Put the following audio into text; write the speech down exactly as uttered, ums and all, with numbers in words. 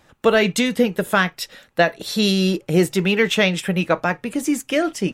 But I do think the fact that he his demeanour changed when he got back because he's guilty.